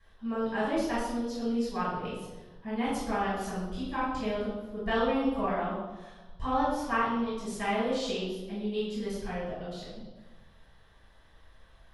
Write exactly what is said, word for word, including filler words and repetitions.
Among other specimens from these waterways, our nets brought up some peacock-tailed Libellarian coral, polyps flattened into stylish shapes and unique to this part of the ocean.